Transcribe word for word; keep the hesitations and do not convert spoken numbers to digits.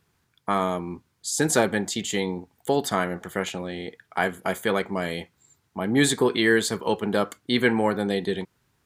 um, since I've been teaching full-time and professionally, I've, I feel like my, my musical ears have opened up even more than they did in